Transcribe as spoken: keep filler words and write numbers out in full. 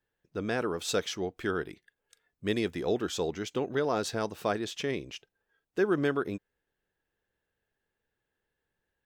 The matter of sexual purity. Many of the older soldiers don't realize how the fight has changed. They remember in